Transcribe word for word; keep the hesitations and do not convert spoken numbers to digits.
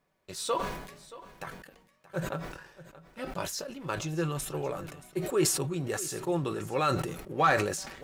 Adesso, tac, è apparsa l'immagine del nostro volante. E questo quindi a secondo del volante wireless